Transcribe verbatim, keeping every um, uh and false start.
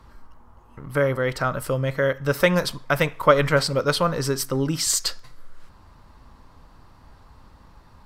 Very, very talented filmmaker. The thing that's, I think, quite interesting about this one is it's the least